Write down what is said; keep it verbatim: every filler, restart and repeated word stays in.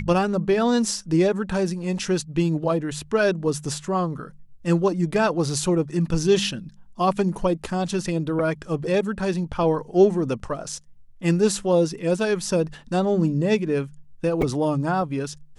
But on the balance, the advertising interest being wider spread was the stronger, and what you got was a sort of imposition, often quite conscious and direct, of advertising power over the press. And this was, as I have said, not only negative, that was long obvious,